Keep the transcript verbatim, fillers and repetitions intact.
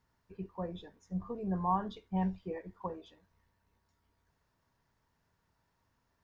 equations, including the Monge-Ampere equation.